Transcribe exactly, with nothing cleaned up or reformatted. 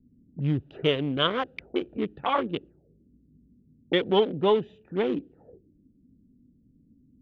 You cannot hit your target. It won't go straight.